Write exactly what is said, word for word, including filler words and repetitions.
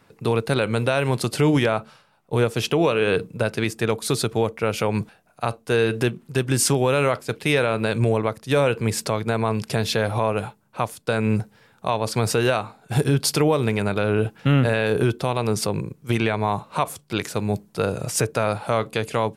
dåligt heller. Men däremot så tror jag, och jag förstår där till viss del också supportrar som att det, det blir svårare att acceptera när målvakt gör ett misstag när man kanske har haft en, ja vad ska man säga, utstrålningen eller mm. eh, uttalanden som William har haft liksom mot att eh, sätta höga krav